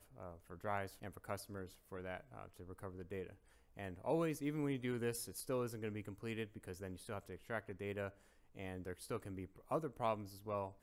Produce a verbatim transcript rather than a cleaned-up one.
uh, for drives and for customers for that uh, to recover the data. And always, even when you do this, it still isn't going to be completed because then you still have to extract the data, and there still can be other problems as well